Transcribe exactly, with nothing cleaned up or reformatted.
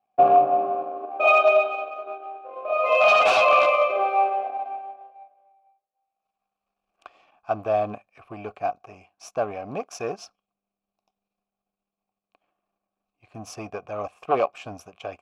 And then if we look at the stereo mixes, you can see that there are three options that Jake